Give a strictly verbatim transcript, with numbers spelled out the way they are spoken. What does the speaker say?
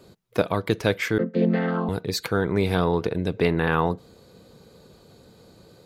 The architecture is currently held in the Binalgue